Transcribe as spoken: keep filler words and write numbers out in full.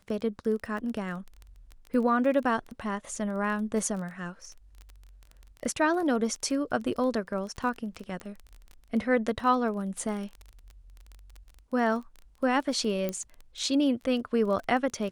faded blue cotton gown, who wandered about the paths and around the summer house. Estrella noticed two of the older girls talking together, and heard the taller one say, "Well, whoever she is, she needn't think we will ever take